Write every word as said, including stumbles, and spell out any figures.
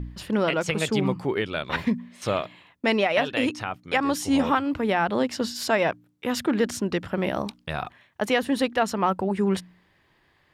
Finde ud af jeg tænker, de må kunne et eller andet. Så men ja, jeg, jeg, jeg, jeg må sige hånden på hjertet, ikke? Så, så jeg, jeg er sgu lidt sådan deprimeret. Ja. Altså, jeg synes ikke, der er så meget god jule.